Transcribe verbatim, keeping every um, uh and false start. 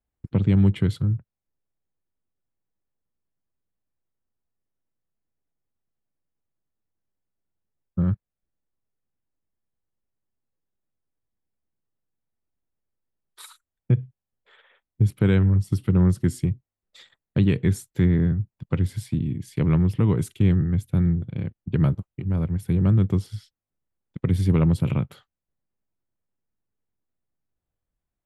Partía mucho eso, ¿no? Ah, esperemos, esperemos que sí. Oye, este, ¿te parece si, si hablamos luego? Es que me están eh, llamando, mi madre me está llamando, entonces, ¿te parece si hablamos al rato?